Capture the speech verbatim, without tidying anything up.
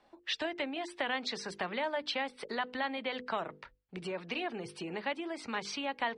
что это место раньше составляло часть Ла Плане дель Корп, где в древности находилась Массия Кальканта.